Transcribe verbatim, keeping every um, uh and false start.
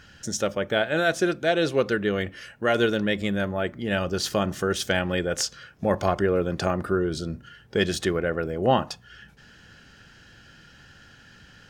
and stuff like that. And that's it. That is what they're doing, rather than making them like, you know, this fun first family that's more popular than Tom Cruise and they just do whatever they want.